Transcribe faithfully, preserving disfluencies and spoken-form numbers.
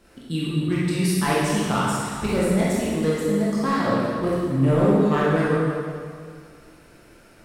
You reduce I T costs because NetSuite lives in the cloud with no hardware